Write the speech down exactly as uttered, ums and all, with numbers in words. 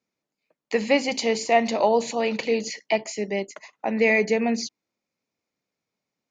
The Visitor Center also includes exhibits, and there are demonstrations